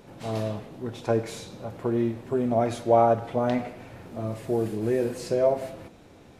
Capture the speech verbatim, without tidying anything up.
uh, which takes a pretty, pretty nice wide plank uh, for the lid itself.